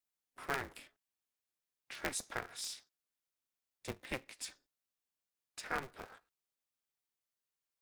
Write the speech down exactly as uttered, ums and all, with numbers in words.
prank, trespass, depict, tamper.